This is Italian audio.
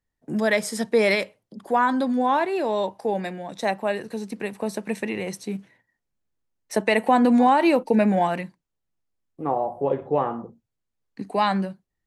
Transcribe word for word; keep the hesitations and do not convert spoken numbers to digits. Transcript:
Vorresti sapere quando muori o come muori? Cioè, qual- cosa ti pre- cosa preferiresti? Sapere quando muori o come muori? No, qua- il quando. Il quando?